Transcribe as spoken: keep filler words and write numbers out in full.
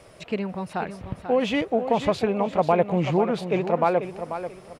adquirir um consórcio? Hoje o consórcio ele não trabalha com juros, ele trabalha